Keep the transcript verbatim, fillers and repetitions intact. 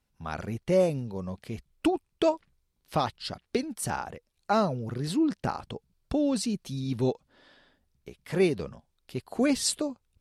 ma ritengono che tutto faccia pensare a un risultato positivo e credono che questo